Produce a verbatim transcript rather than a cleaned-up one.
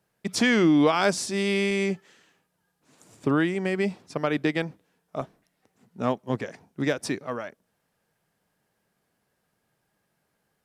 Two. I see three, maybe. Somebody digging? Oh, no. Okay. We got two. All right.